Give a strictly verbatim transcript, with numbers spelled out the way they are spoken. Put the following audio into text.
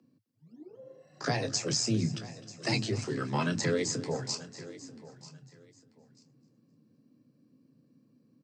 Credits received. Thank you for your monetary support.